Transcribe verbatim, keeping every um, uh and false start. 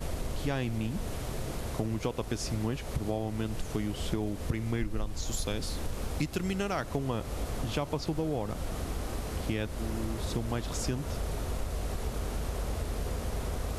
que há em mim, com o J P Simões, que provavelmente foi o seu primeiro grande sucesso, e terminará com a Já Passou da Hora, que é do seu mais recente